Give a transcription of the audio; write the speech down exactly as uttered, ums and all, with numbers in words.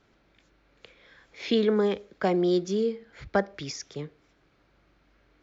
фильмы комедии в подписке